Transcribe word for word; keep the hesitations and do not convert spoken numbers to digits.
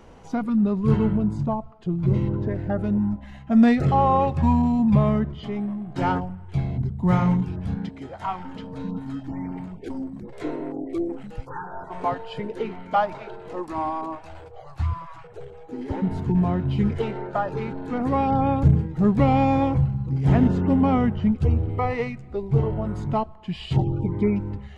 Seven, the little ones stopped to look to heaven, and they all go marching down the ground to get out. Marching eight by eight, hurrah! The ants go marching eight by eight, hurrah! Hurrah! The ants go marching eight by eight. The little ones stopped to shut the gate.